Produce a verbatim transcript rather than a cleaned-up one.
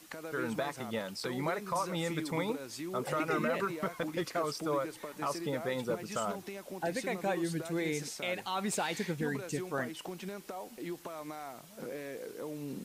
there and back again. So you might have caught me in between. I'm trying to remember. I think I was still at House Campaigns at the time. I think I caught you in between. And obviously I took a very different